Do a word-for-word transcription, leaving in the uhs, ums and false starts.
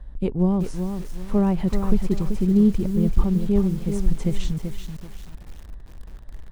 It was, for I had quitted it immediately upon hearing his petition.